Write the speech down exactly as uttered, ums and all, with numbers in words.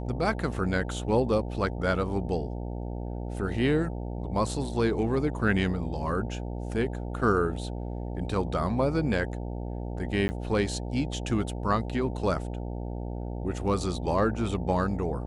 The back of her neck swelled up like that of a bull, for here the muscles lay over the cranium in large, thick curves until down by the neck they gave place each to its bronchial cleft, which was as large as a barn door.